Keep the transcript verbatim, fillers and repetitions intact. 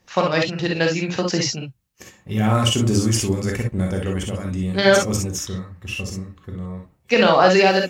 von euch mit in der siebenundvierzigsten Ja, stimmt, der sowieso, unser Captain hat da, glaube ich, noch an die ja. ins Außennetz geschossen, genau. Genau, also ihr hattet